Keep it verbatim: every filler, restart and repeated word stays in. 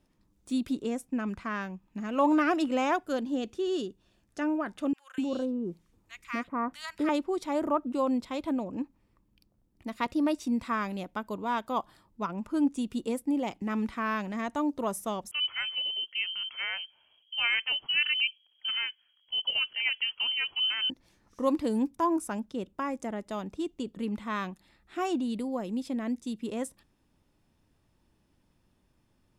จี พี เอส นำทางนะคะลงน้ำอีกแล้วเกิดเหตุที่จังหวัดชลบุรีนะคะเตือนภัยผู้ใช้รถยนต์ใช้ถนนนะคะที่ไม่ชินทางเนี่ยปรากฏว่าก็หวังพึ่ง จี พี เอส นี่แหละนำทางนะคะต้องตรวจสอบรวมถึงต้องสังเกตป้ายจราจรที่ติดริมทางให้ดีด้วยมิฉะนั้น จี พี เอส